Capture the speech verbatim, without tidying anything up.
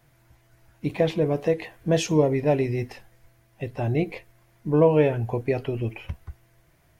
Ikasle batek mezua bidali dit, eta nik blogean kopiatu dut.